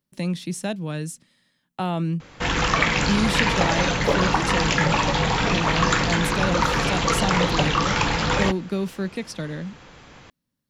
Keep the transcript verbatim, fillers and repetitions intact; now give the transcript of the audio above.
thing she said was, um, you should try for Kickstarter campaign, you know, instead of signing up for Go, go for Kickstarter.